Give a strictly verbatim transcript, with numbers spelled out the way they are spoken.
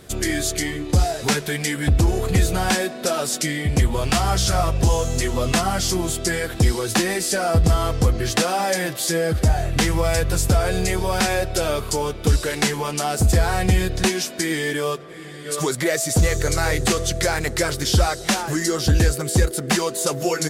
списки. В этой Ниве дух не знает тоски. Нива наш оплот, Нива наш успех. Нива здесь одна побеждает всех. Нива это сталь, Нива это ход. Только Нива нас тянет лишь вперед. Сквозь грязь и снег она идет, чеканя каждый шаг. В ее железном сердце бьется вольный